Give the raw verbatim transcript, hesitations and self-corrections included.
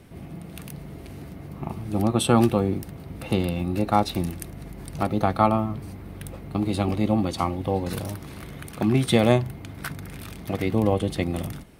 用一個相對平嘅價錢賣俾大家啦。咁其實我哋都唔係賺好多嘅啫。咁呢隻呢，我哋都攞咗證㗎啦。